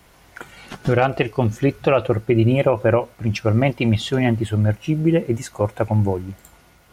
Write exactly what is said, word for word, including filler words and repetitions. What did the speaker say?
Durante il conflitto la torpediniera operò principalmente in missioni antisommergibile e di scorta convogli.